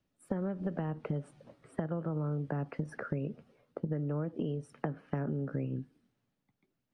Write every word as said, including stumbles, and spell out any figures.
Some of the Baptists settled along Baptist Creek to the northeast of Fountain Green.